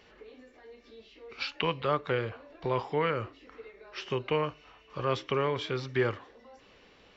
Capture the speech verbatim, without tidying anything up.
что дакое плохое что то расстроился сбер